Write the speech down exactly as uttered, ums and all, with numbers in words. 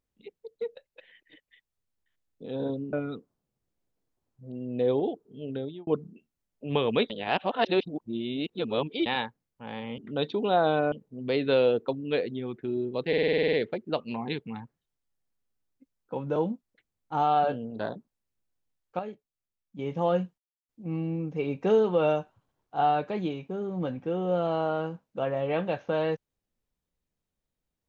Ờ, nếu nếu như một mở mic nhá có hai đứa thì chỉ mở mic nha. Đấy. Nói chung là bây giờ công nghệ nhiều thứ có thể fake giọng nói được mà. Cũng đúng. Ờ, Ừ, đấy. có gì thôi. Ừm, thì cứ vừa ờ, có gì cứ mình cứ ờ, gọi là ra uống cà phê